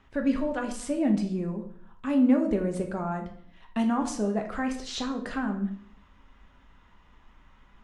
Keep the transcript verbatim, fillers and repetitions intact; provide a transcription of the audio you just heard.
For behold, I say unto you, I know there is a God, and also that Christ shall come.